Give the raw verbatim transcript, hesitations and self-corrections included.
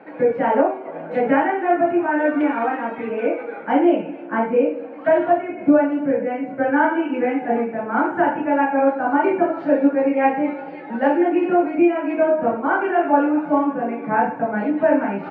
તો ચાલો ગજાનન ગણપતિ મહારાજને આહવાન આપીએ અને આજે કલ્પતિ ધ્વનિ પ્રેઝન્ટ પ્રણામની ઇવેન્ટ અને તમામ સાથી કલાકારો તમારી સમક્ષ રજૂ કરી રહ્યા છે લગ્ન ગીતો, વિધિના ગીતો, ધમાકેદાર બોલિવૂડ સોંગ્સ અને ખાસ તમારી ફરમાઈશ।